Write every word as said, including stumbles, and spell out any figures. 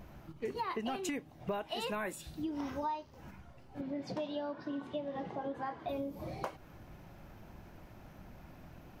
It, yeah, it's not cheap, but it's nice. If you like this video, please give it a thumbs up and